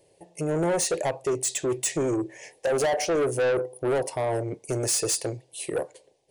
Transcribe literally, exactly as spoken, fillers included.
and you'll notice it updates to a two. That was actually a vote real time in the system here.